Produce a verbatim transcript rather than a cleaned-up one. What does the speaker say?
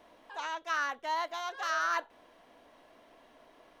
กลางอากาศแกกลางอากาศ